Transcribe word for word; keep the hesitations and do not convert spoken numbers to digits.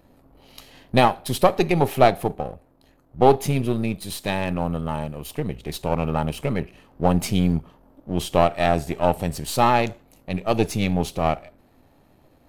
Now, to start the game of flag football, both teams will need to stand on the line of scrimmage. They start on the line of scrimmage. One team will start as the offensive side, and the other team will start